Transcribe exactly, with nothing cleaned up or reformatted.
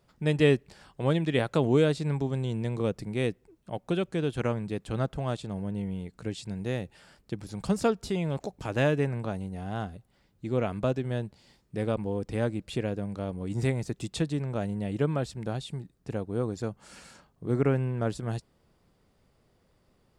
근데 이제 어머님들이 약간 오해하시는 부분이 있는 것 같은 게 엊그저께도 저랑 이제 전화 통화하신 어머님이 그러시는데 이제 무슨 컨설팅을 꼭 받아야 되는 거 아니냐, 이걸 안 받으면 내가 뭐 대학 입시라던가 뭐 인생에서 뒤처지는 거 아니냐 이런 말씀도 하시더라고요. 그래서 왜 그런 말씀을 하시